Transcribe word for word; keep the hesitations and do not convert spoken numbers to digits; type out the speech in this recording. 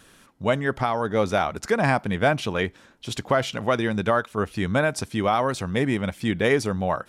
when your power goes out. It's going to happen eventually. It's just a question of whether you're in the dark for a few minutes, a few hours, or maybe even a few days or more.